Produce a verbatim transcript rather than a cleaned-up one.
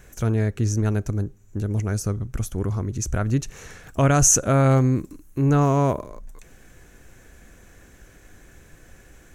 W stronie jakieś zmiany to będzie można je sobie po prostu uruchomić i sprawdzić. Oraz um, no